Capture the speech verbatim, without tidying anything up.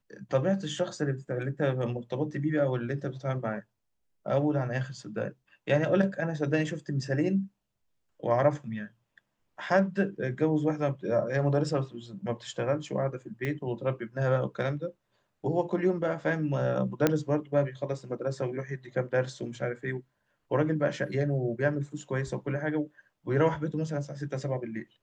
طبيعة الشخص اللي, بتتع... اللي انت مرتبط بيه بقى واللي انت بتتعامل معاه، اول عن اخر صدقني. يعني اقول لك انا صدقني شفت مثالين واعرفهم يعني. حد اتجوز واحدة ما بت- هي مدرسة بس ما بتشتغلش وقاعدة في البيت وتربي ابنها بقى والكلام ده، وهو كل يوم بقى فاهم آه، مدرس برضه بقى بيخلص المدرسة ويروح يدي كام درس ومش عارف ايه، وراجل بقى شقيان وبيعمل فلوس كويسة وكل حاجة، ويروح بيته مثلا الساعة ستة سبعة بالليل.